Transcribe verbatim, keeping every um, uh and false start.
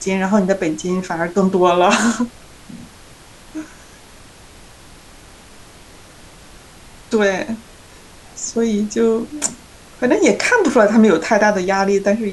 金，然后你的本金反而更多了。对，所以就反正也看不出来他们有太大的压力，但是